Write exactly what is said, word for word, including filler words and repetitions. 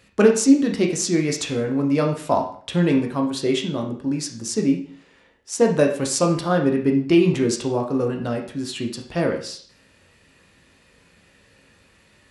But it seemed to take a serious turn when the young fop, turning the conversation on the police of the city, said that for some time it had been dangerous to walk alone at night through the streets of Paris.